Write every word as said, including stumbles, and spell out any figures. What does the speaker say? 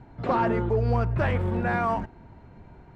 Body, but one thing from now.